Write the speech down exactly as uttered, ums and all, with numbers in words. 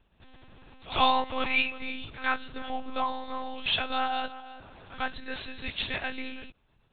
آمرینی نزد مولانا شود. مجلس ذکر علی